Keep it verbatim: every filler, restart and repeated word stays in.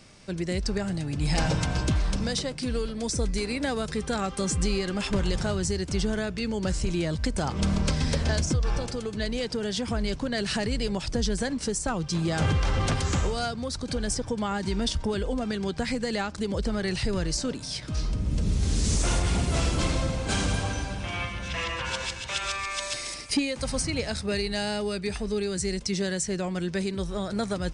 والبداية بعناوينها. مشاكل المصدرين وقطاع التصدير محور لقاء وزير التجارة بممثلي القطاع. السلطات اللبنانية ترجح أن يكون الحريري محتجزا في السعودية. وموسكو تنسق مع دمشق والأمم المتحدة لعقد مؤتمر الحوار السوري. في تفاصيل أخبارنا وبحضور وزير التجارة السيد عمر الباهي نظمت